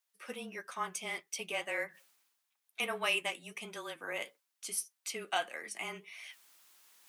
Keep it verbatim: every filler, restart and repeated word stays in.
putting your content together in a way that you can deliver it just to others. And